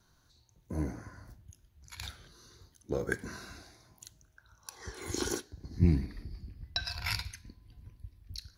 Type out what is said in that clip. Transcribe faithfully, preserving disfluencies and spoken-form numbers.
Mm. Love it. Mm.